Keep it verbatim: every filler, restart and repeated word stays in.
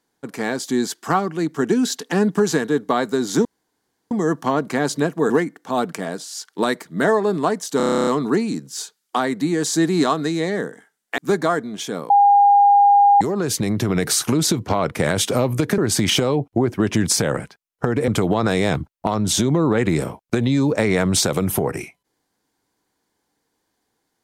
Podcast is proudly produced and presented by the Zoomer Podcast Network. Great podcasts like Marilyn Lightstone Reads, Idea City on the Air, and The Garden Show. You're listening to an exclusive podcast of The Conspiracy Show with Richard Syrett. Heard M to one a.m. on Zoomer Radio, the new A M seven forty.